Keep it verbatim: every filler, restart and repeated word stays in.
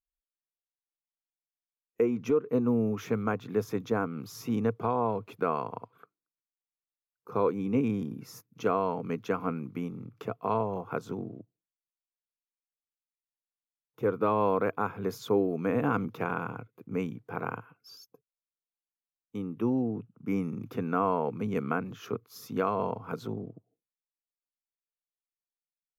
ای جرعه نوش مجلس جم سینه پاک دار، کآیینه ایست جام جهان بین که آه از او. کردار اهل صومعه ام کرد می پرست، این دود بین که نامه من شد سیاه از او.